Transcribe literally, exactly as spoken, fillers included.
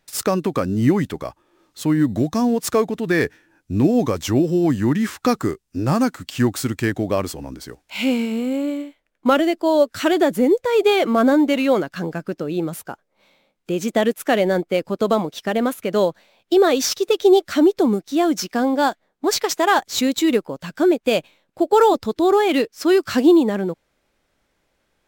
質感とか匂いとか、そういう五感を使うことで脳が情報をより深く長く記憶する傾向があるそうなんですよ。へー。まるでこう体全体で学んでるような感覚といいますか。デジタル疲れなんて言葉も聞かれますけど、今意識的に紙と向き合う時間がもしかしたら集中力を高めて心を整える、そういう鍵になるの